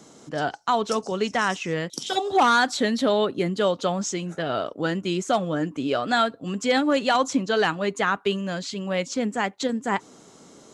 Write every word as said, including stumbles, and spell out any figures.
的澳洲国立大学中华全球研究中心的文迪宋文迪哦。那我们今天会邀请这两位嘉宾呢，是因为现在正在